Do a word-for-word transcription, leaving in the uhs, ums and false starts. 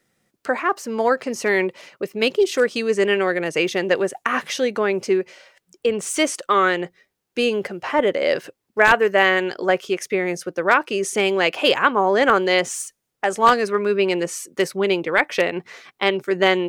perhaps more concerned with making sure he was in an organization that was actually going to insist on being competitive rather than, like he experienced with the Rockies, saying like, hey, I'm all in on this as long as we're moving in this this winning direction. And for then